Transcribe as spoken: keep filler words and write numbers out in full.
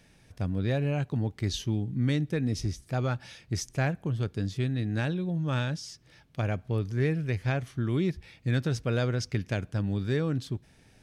Tartamudear era como que su mente necesitaba estar con su atención en algo más para poder dejar fluir. En otras palabras, que el tartamudeo en su